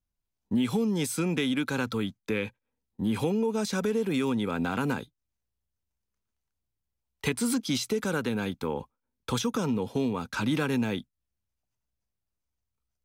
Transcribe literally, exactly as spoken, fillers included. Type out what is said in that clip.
日本に住んでいるからといって日本語が喋れるようにはならない。手続きしてからでないと図書館の本は借りられない。